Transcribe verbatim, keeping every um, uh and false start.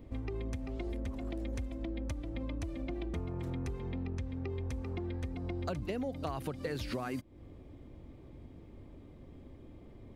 A demo car for test drive